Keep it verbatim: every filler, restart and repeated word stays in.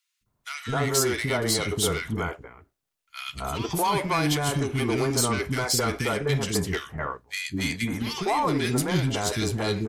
Not a very exciting episode of SmackDown. Uh, the qualifying matches for the women on SmackDown side, they have been just terrible. The, the, the quality of the men's matches has